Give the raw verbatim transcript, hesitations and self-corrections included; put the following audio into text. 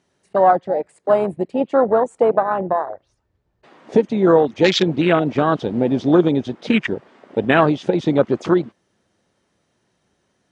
Phil Archer explains the teacher will stay behind bars. fifty-year-old Jason Dion Johnson made his living as a teacher, but now he's facing up to three